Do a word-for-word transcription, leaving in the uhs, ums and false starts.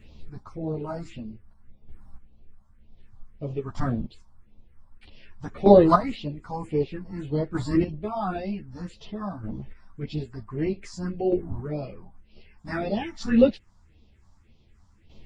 the correlation of the returns. The correlation coefficient is represented by this term, which is the Greek symbol rho. Now it actually looks